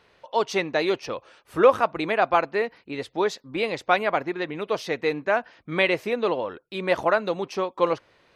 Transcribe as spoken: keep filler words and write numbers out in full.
ochenta y ocho. Floja primera parte y después bien España a partir del minuto setenta, mereciendo el gol y mejorando mucho con los